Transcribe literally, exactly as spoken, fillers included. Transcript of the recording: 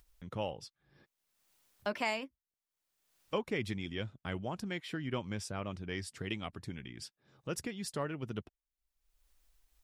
calls. Okay. Okay, Janelia, I want to make sure you don't miss out on today's trading opportunities. Let's get you started with a deposit.